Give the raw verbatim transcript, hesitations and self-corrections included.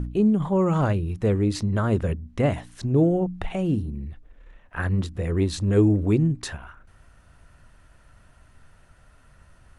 In Horai there is neither death nor pain, and there is no winter.